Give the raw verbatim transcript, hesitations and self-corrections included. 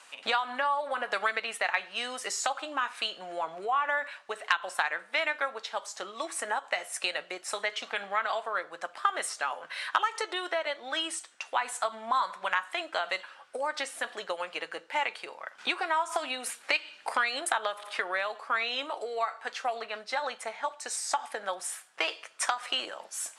Y'all know one of the remedies that I use is soaking my feet in warm water with apple cider vinegar, which helps to loosen up that skin a bit so that you can run over it with a pumice stone. I like to do that at least twice a month when I think of it, or just simply go and get a good pedicure. You can also use thick creams. I love Curel cream or petroleum jelly to help to soften those thick, tough heels.